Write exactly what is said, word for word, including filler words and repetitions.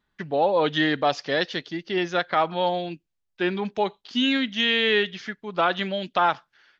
futebol ou de basquete aqui que eles acabam tendo um pouquinho de dificuldade em montar.